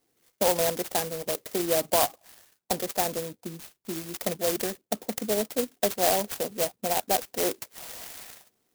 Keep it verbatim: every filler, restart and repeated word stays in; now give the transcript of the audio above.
not only understanding about Kuya, but understanding the, the kind of wider applicability as well. So yeah, no, that, that's great.